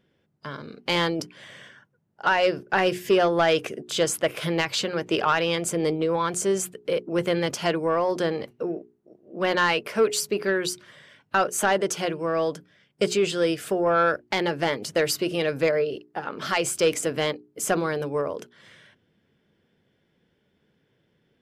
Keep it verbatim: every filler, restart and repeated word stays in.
Um, and I I feel like just the connection with the audience and the nuances within the TED world. And when I coach speakers outside the TED world, it's usually for an event. They're speaking at a very um, high-stakes event somewhere in the world.